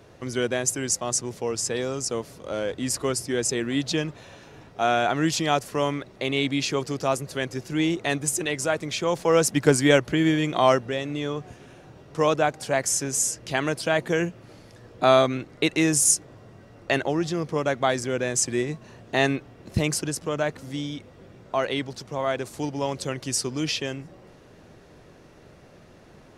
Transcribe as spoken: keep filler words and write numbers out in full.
I'm Zura Danster, responsible for sales of uh, East Coast U S A region. Uh, I'm reaching out from N A B Show two thousand twenty-three, and this is an exciting show for us because we are previewing our brand new product, Traxxas Camera Tracker. Um, it is an original product by Zero Density, and thanks to this product we are able to provide a full-blown turnkey solution